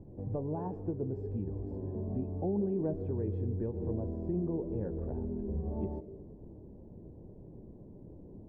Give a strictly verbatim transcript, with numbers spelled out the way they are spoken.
The last of the mosquitoes, the only restoration built from a single aircraft. It's